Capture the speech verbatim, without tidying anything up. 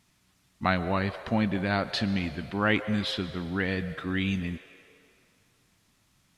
My wife pointed out to me the brightness of the red, green, and